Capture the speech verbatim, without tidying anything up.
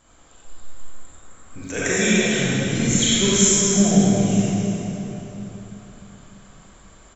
Да, конечно, есть что вспомнить.